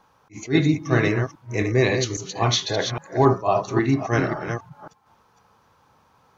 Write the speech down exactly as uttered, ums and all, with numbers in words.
three D printing in minutes with Launchtech BoardBot three D printer.